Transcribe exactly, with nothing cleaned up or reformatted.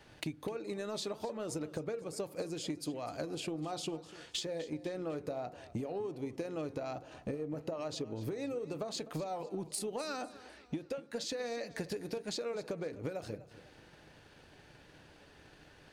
כי כל עניינו של החומר זה לקבל בסוף איזושהי צורה, איזשהו משהו שייתן לו את הייעוד וייתן לו את המטרה שבו. ואילו דבר שכבר הוא צורה, יותר קשה, יותר קשה לו לקבל, ולכן.